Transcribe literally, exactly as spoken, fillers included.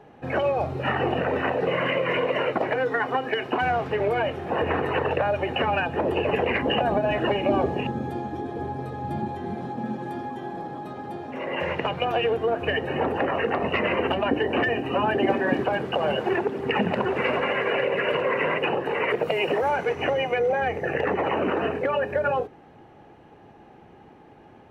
Cool. Over a hundred pounds in weight. Gotta be kind of seven, eight feet long. I'm not even looking. I'm like a kid hiding under his bedclothes. He's right between my legs. He's got a good old...